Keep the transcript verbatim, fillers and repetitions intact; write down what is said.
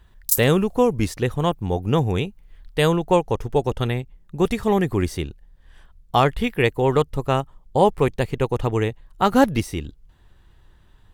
তেওঁলোকৰ বিশ্লেষণত মগ্ন হৈ তেওঁলোকৰ কথোপকথনে গতি সলনি কৰিছিল, আৰ্থিক ৰেকৰ্ডত থকা অপ্ৰত্যাশিত কথাবোৰে আঘাত দিছিল।